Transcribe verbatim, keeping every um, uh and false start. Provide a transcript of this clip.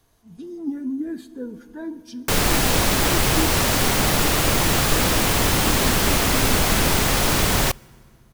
Winien jestem w tęczy.